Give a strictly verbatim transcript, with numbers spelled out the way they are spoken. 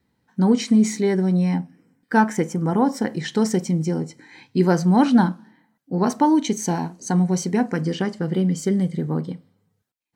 научные исследования, как с этим бороться и что с этим делать. И, возможно, у вас получится самого себя поддержать во время сильной тревоги.